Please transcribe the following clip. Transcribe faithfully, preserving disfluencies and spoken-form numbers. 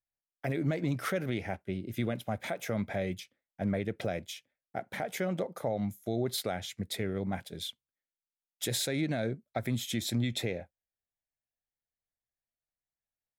And it would make me incredibly happy if you went to my Patreon page and made a pledge at patreon.com forward slash material matters. Just so you know, I've introduced a new tier.